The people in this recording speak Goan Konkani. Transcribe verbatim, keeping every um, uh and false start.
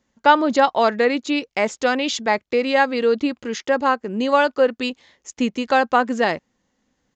म्हाका म्हज्या ऑर्डरीची ॲस्टोनिश बॅक्टेरिया विरोधी पृष्ठभाग निवळ करपी स्थिती कळपाक जाय